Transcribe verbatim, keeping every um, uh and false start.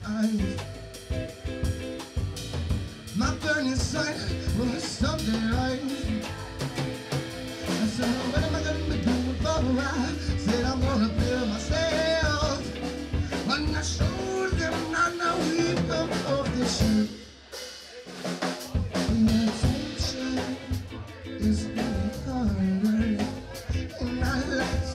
eyes. My burning sight will stop their eyes. I said, what am I gonna be doing for a while? Said I'm gonna build myself. When I show them now, now we've come off the ship. And that sunshine is getting harder, and I like